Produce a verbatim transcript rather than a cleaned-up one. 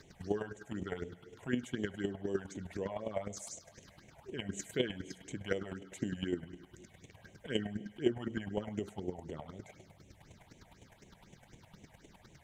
work through the preaching of your word to draw us in faith together to you. And it would be wonderful, oh God,